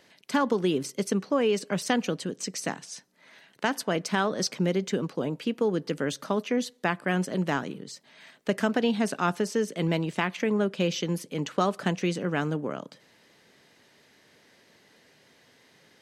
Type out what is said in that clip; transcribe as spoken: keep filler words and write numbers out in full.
T E L believes its employees are central to its success. That's why T E L is committed to employing people with diverse cultures, backgrounds, and values. The company has offices and manufacturing locations in twelve countries around the world.